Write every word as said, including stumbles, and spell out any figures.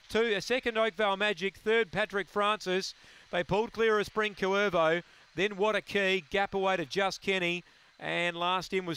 Two, a second Oakvale Magic, third Patrick Francis. They pulled clear of Spring Cuervo. Then What a Key, gap away to Just Kenny. And last in was